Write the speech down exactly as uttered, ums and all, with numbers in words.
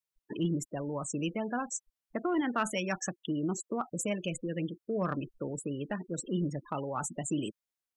ihmisten luo siliteltäväksi. Ja toinen taas ei jaksa kiinnostua ja selkeästi jotenkin kuormittuu siitä, jos ihmiset haluaa sitä silittää.